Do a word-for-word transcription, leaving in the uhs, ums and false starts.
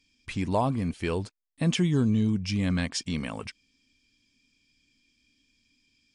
P-Login field, enter your new G M X email address.